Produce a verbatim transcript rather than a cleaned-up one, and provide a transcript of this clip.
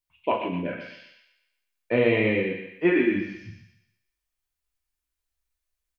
fucking mess. And it is